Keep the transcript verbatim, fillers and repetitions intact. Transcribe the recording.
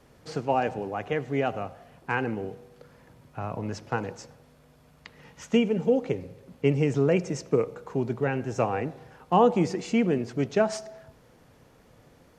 survival like every other animal uh, on this planet. Stephen Hawking, in his latest book called The Grand Design, argues that humans were just